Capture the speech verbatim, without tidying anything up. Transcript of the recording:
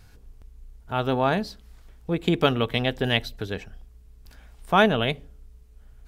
Otherwise, we keep on looking at the next position. Finally,